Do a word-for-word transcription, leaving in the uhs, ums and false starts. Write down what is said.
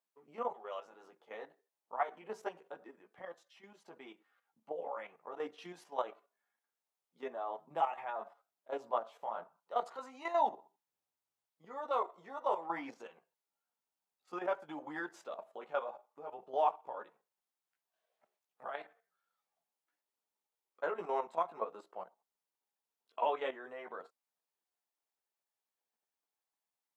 you don't realize it as a kid, right? You just think uh, parents choose to be boring, or they choose to, like, you know, not have as much fun. That's because of you. You're the you're the reason. So they have to do weird stuff, like have a have a block party, right? I don't even know what I'm talking about at this point. Oh yeah, your neighbors.